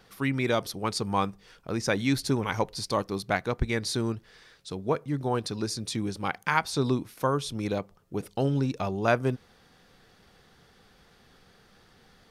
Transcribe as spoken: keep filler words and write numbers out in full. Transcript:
free meetups once a month. At least I used to, and I hope to start those back up again soon. So what you're going to listen to is my absolute first meetup with only eleven